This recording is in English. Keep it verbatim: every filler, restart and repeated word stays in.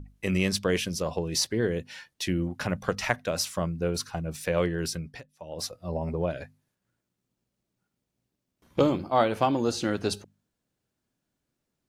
in the inspirations of the Holy Spirit to kind of protect us from those kind of failures and pitfalls along the way. Boom. All right. If I'm a listener at this point,